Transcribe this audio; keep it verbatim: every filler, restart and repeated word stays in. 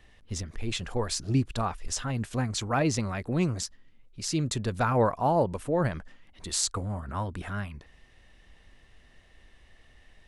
His impatient horse leaped off, his hind flanks rising like wings. He seemed to devour all before him and to scorn all behind.